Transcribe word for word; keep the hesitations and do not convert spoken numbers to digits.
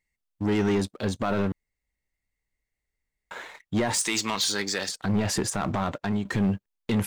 really as as bad as. Yes, these monsters exist, and yes, it's that bad, and you can in